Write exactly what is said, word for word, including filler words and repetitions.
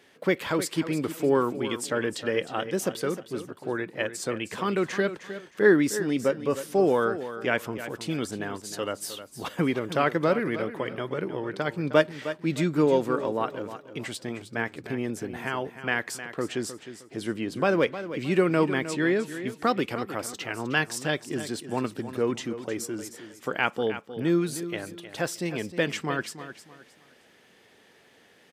Quick housekeeping before we get started today. Uh, this episode was recorded at Sony Condo Trip very recently, but before the iPhone fourteen was announced, so that's why we don't talk about it. We don't quite know about it while we're talking, but we do go over a lot of interesting Mac opinions and how Max approaches his reviews. And by the way, if you don't know Max Yuriev, you've probably come across the channel. Max Tech is just one of the go-to places for Apple news and testing and benchmarks.